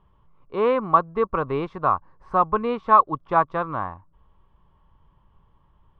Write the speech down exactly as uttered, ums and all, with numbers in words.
एह् मध्य प्रदेश दा सभनें शा उच्चा झरना ऐ।